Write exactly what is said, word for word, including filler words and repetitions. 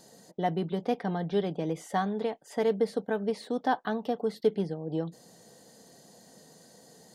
La Biblioteca Maggiore di Alessandria sarebbe sopravvissuta anche a questo episodio.